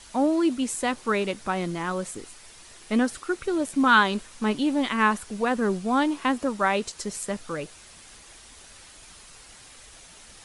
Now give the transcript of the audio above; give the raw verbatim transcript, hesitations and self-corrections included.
only be separated by analysis. An unscrupulous mind might even ask whether one has the right to separate.